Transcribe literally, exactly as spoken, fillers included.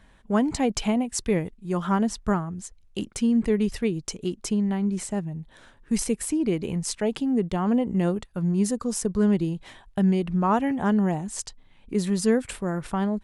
One Titanic spirit, Johannes Brahms, eighteen thirty-three to eighteen ninety-seven, who succeeded in striking the dominant note of musical sublimity amid modern unrest, is reserved for our final